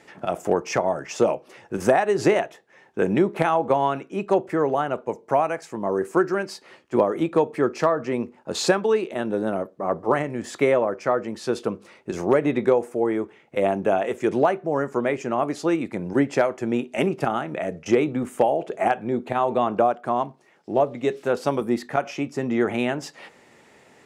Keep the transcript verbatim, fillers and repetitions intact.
uh, for charge. So that is it. The new Calgon EcoPure lineup of products, from our refrigerants to our EcoPure charging assembly, and then our, our brand new scale, our charging system, is ready to go for you. And uh, if you'd like more information, obviously, you can reach out to me anytime at j dufault at new calgon dot com. Love to get uh, some of these cut sheets into your hands.